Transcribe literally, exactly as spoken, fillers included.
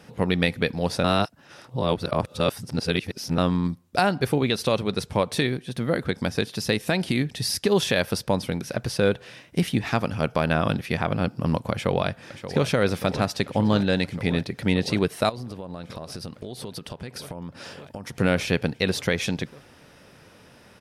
probably make a bit more sense. Well, um, and before we get started with this part two, just a very quick message to say thank you to Skillshare for sponsoring this episode. If you haven't heard by now, and if you haven't heard, I'm not quite sure why. Sure Skillshare why. is a fantastic sure online why. learning community, community with thousands of online classes on all sorts of topics, from entrepreneurship and illustration to